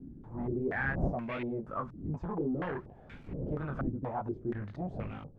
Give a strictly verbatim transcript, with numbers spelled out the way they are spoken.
really add somebody of considerable note, given the fact that they have this freedom to do so now.